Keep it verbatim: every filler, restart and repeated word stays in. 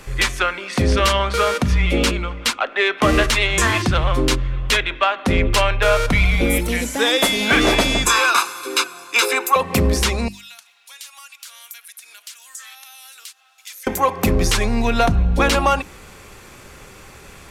It's an easy songs of Tino. I dip on the T V song. Get the body on the beat. Say it. If you broke, you be singular. When the money come, everything a plural. If you broke, you be singular. When the money